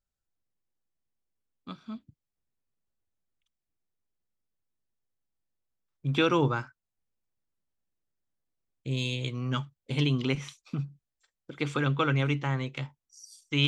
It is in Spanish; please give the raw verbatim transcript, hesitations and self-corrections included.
Ujú. Yoruba, eh, no, es el inglés, porque fueron colonia británica. Sí,